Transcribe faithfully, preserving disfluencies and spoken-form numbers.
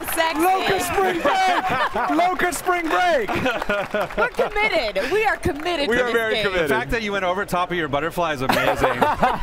Sexy. Locust spring break! Locust spring break! We're committed. We are committed we to are this very game. committed. The fact that you went over top of your butterfly is amazing.